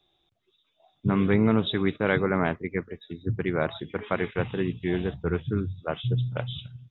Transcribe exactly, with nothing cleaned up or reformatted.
Non vengono seguite regole metriche precise per i versi per far riflettere di più il lettore sul verso espresso.